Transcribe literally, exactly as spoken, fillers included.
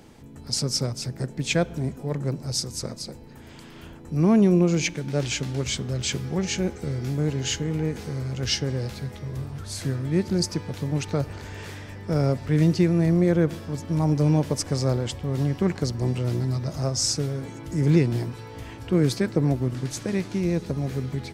ассоциация, как печатный орган ассоциации. Но немножечко дальше, больше, дальше, больше мы решили расширять эту сферу деятельности, потому что превентивные меры нам давно подсказали, что не только с бомжами надо, а с явлением. То есть это могут быть старики, это могут быть